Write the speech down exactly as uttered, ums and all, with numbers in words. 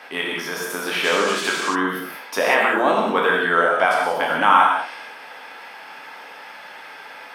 It exists as a show just to prove to everyone, whether you're a basketball fan or not,